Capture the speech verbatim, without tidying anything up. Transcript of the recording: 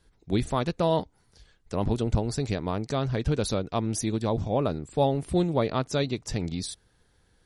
會快得多。特朗普總統星期日晚間喺推特上暗示佢有可能放寬為壓制疫情而